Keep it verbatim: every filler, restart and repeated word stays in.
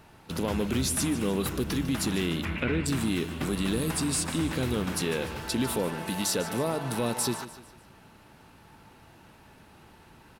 Вам обрести новых потребителей. Редиви. Выделяйтесь и экономьте. Телефон пятьдесят два двадцать.